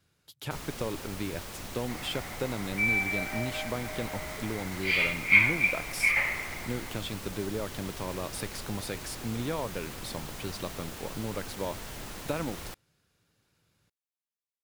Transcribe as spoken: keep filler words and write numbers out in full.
Capital vet, de köpte nämligen nyligen nischbanken och långivaren Modax. Nu kanske inte du eller jag kan betala sex komma sex miljarder som prislappen på Modax var. Däremot